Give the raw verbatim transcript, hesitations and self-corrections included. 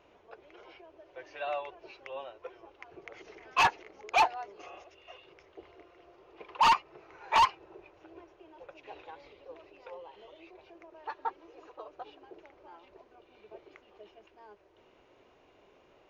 Tak si dá od šklo, ne? Počkat, další další slova. Slova.